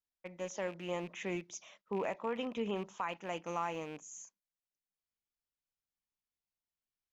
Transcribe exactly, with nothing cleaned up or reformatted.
the Serbian troops, who, according to him, fight like lions.